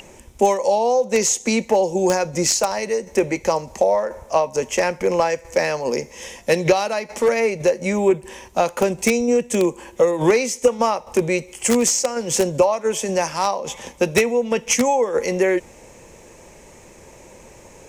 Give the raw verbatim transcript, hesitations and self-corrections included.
for all these people who have decided to become part of the Champion Life family. And God, I pray that you would uh, continue to uh, raise them up to be true sons and daughters in the house, that they will mature in their